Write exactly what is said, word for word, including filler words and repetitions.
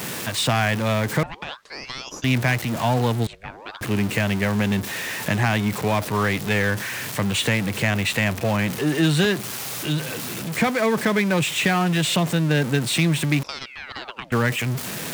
that side, uh, impacting all levels, including county government, and, and how you cooperate there from the state and the county standpoint. Is it is overcoming those challenges something that, that seems to be direction?